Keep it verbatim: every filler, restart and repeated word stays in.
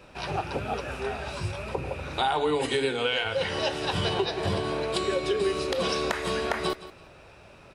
Ah, we won't get into that.